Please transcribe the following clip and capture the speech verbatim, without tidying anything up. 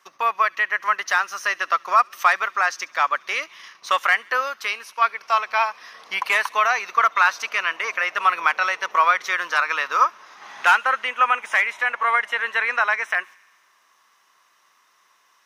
తుప్పు పట్టేటటువంటి ఛాన్సెస్ అయితే తక్కువ, ఫైబర్ ప్లాస్టిక్ కాబట్టి. సో ఫ్రంట్ చైన్ స్పాకెట్ తాలూకా ఈ కేస్ కూడా ఇది కూడా ప్లాస్టికేనండి, ఇక్కడైతే మనకి మెటల్ అయితే ప్రొవైడ్ చేయడం జరగలేదు. దాని తర్వాత దీంట్లో మనకి సైడ్ స్టాండ్ ప్రొవైడ్ చేయడం జరిగింది. అలాగే సెంటర్